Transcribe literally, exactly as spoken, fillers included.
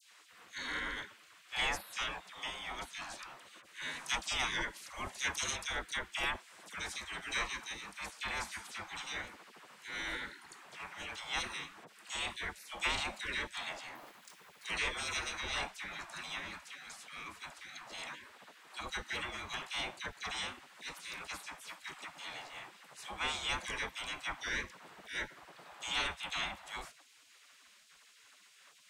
Please send me your suggestion. ताकि fruit खाते हैं तो आपका पेट थोड़ा सा गड़बड़ा जाता है, तो इसके लिए सबसे बढ़िया ट्रीटमेंट ये है कि आप सुबह एक कड़े पी लीजिए। कड़े में रहेगा एक चम्मच धनिया, एक चम्मच सौंफ, एक चम्मच जीरा, दो कप पानी में उबाल के एक कप करिए, एक इनके सिप सिप करके पी लीजिए। सुबह ये कड़े पीने के बाद आप टी आई टी टाइप जो